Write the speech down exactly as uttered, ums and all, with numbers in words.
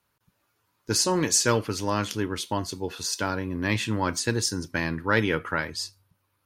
The song itself was largely responsible for starting a nationwide citizens band radio craze.